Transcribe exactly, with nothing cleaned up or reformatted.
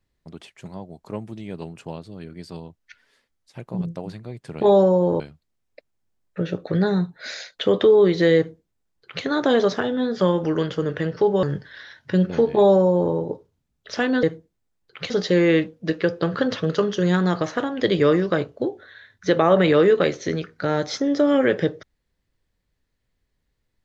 도 집중하고 그런 분위기가 너무 좋아서 여기서 살 것 음. 같다고 생각이 들어요. 어, 들어요. 그러셨구나. 저도 이제 캐나다에서 살면서, 물론 저는 밴쿠버, 네네. 밴쿠버 살면서 그래서 제일 느꼈던 큰 장점 중에 하나가 사람들이 여유가 있고, 이제 마음에 여유가 있으니까 친절을 베푸는